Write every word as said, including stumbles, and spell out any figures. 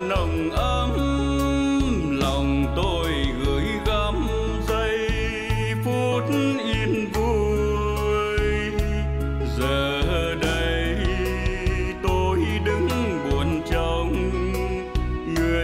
nồng ấm lòng tôi gửi gắm giây phút yên vui. Giờ đây tôi đứng buồn trong người